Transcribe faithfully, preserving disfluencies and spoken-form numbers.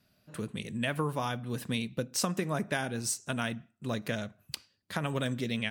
with me. It never vibed with me, but something like that is, and I like, uh, kind of what I'm getting at.